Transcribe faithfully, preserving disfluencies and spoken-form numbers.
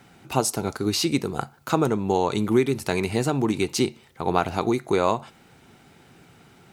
파스타가 그것이기더만 하면은 뭐 ingredient 당연히 해산물이겠지 라고 말을 하고 있고요.